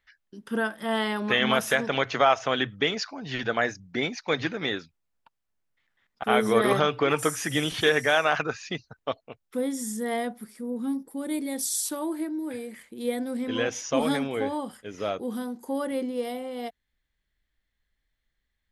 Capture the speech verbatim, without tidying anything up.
Pra- é uma, Tem uma uma certa fu- motivação ali bem escondida, mas bem escondida mesmo. Pois Agora o é. rancor eu não tô conseguindo enxergar nada assim. Pois é, porque o rancor ele é só o remoer e é no Ele é remoer. O só o remoer. rancor, Exato. o rancor ele é